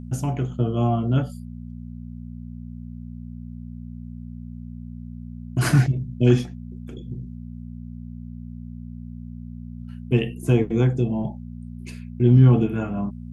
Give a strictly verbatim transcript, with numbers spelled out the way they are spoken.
cent quatre-vingt-neuf. Oui, oui, c'est exactement le mur de Berlin.